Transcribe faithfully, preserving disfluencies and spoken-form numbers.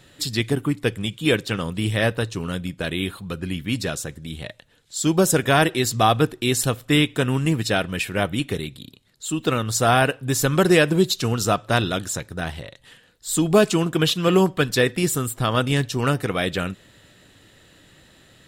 जेकर कोई तकनीकी अड़चन आउंदी है तां चोणां दी तारीख बदली भी जा सकदी है। सूबा सरकार इस बाबत इस हफ्ते कानूनी विचार मशवरा भी करेगी। सूत्रां अनुसार दिसंबर दे अध विच चोण ज़ाब्ता लग सकदा है। सूबा चोण कमिशन वालों पंचायती संस्थावां दीयां चोणां करवाए जाण